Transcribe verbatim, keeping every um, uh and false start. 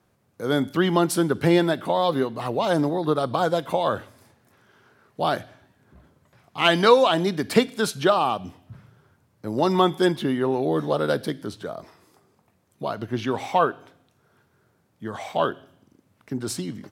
And then three months into paying that car off, you go, why in the world did I buy that car? Why? I know I need to take this job. And one month into it, you're, Lord, why did I take this job? Why? Because your heart, your heart can deceive you.